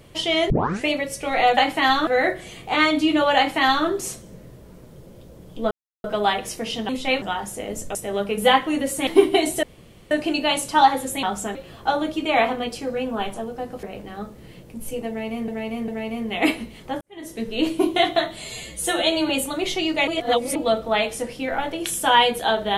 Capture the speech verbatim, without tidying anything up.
Favorite store ever I found ever. And you know what I found? Lookalikes for Chanel shave glasses. They look exactly the same. so, so can you guys tell it has the same house on? Oh, looky there. I have my two ring lights. I look like a right now. You can see them right in, right in, right in there. That's kind of spooky. So anyways, let me show you guys what they look like. So here are the sides of them.